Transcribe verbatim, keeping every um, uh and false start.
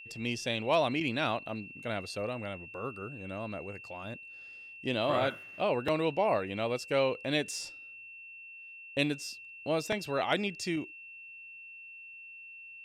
to me saying, well, I'm eating out. I'm going to have a soda. I'm going to have a burger. You know, I'm at with a client. You know, right. I, oh, we're going to a bar. You know, let's go. And it's, and it's one of those things where I need to,